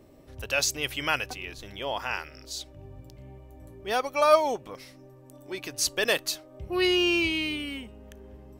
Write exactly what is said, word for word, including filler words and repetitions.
The destiny of humanity is in your hands. We have a globe! We can spin it! Whee!